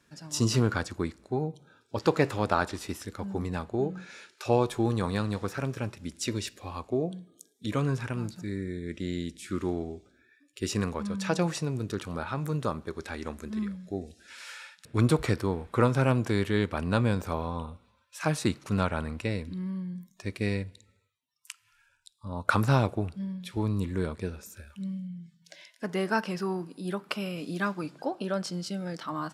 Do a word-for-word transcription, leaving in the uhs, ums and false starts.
맞아, 맞아. 진심을 가지고 있고 어떻게 더 나아질 수 있을까 음, 고민하고 음. 더 좋은 영향력을 사람들한테 미치고 싶어하고 음. 이러는 사람들이 맞아. 주로 계시는 거죠. 음. 찾아오시는 분들 정말 한 분도 안 빼고 다 이런 분들이었고 음. 운 좋게도 그런 사람들을 만나면서 살 수 있구나라는 게 음. 되게 어, 감사하고 음. 좋은 일로 여겨졌어요. 음. 그러니까 내가 계속 이렇게 일하고 있고 이런 진심을 담아서